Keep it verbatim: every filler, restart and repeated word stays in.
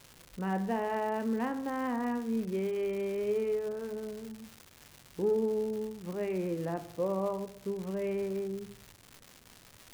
Madame la mariée, ouvrez la porte, ouvrez,